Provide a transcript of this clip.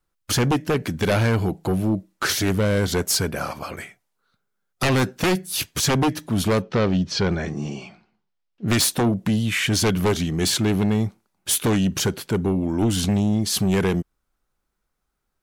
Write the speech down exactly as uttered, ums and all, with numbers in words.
Přebytek drahého kovu křivé řece dávali. Ale teď přebytku zlata více není. Vystoupíš ze dveří myslivny, stojí před tebou luzný směrem